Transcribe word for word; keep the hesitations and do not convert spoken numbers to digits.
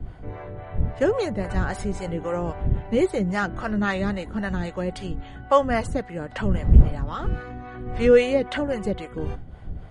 ရုပ်မြင်သံကြားအစီအစဉ်တွေကိုတော့နေ့စဉ်ညခုနှစ်နာရီကနေခုနှစ်နာရီခွဲအထိပုံမှန်ဆက်ပြီးတော့ထုတ်လွှင့်ပေးနေတာပါ။ဗီအိုအေ ရဲ့ထုတ်လွှင့်ချက်တွေကို